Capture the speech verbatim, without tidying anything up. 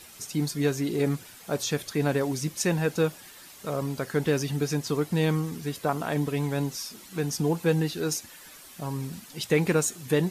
des Teams, wie er sie eben als Cheftrainer der U siebzehn hätte. Ähm, da könnte er sich ein bisschen zurücknehmen, sich dann einbringen, wenn es wenn es notwendig ist. Ähm, ich denke, dass wenn